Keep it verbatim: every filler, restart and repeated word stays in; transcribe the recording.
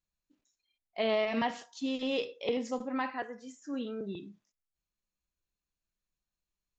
É, mas que eles vão para uma casa de swing.